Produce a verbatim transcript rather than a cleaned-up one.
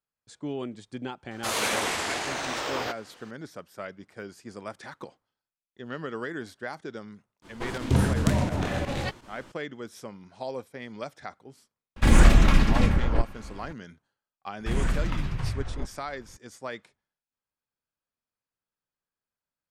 school and just did not pan out. I think he still has tremendous upside because he's a left tackle. You remember the Raiders drafted him and made him play right tackle. I played with some Hall of Fame left tackles, Hall of Fame offensive linemen, uh, and they will tell you switching sides, it's like